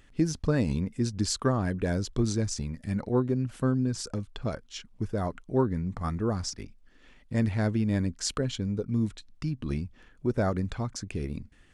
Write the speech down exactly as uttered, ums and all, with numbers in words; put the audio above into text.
His playing is described as possessing an organ firmness of touch without organ ponderosity, and having an expression that moved deeply without intoxicating.